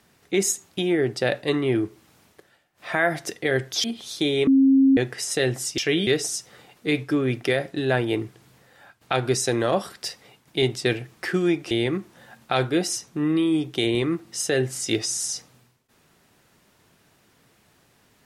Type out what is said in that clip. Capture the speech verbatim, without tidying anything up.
Is airde inniu. Thart ar trí chéim Celsius i gcúige laghyn, agus an ocht idir cúig chéim agus ní chéim Celsius.